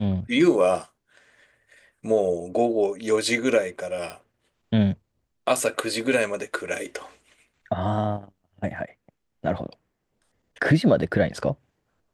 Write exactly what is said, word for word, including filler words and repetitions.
うん。冬はもう午後よじぐらいからうん。朝くじぐらいまで暗いと。ああ、はいはい。なるほど。くじまで暗いんですか？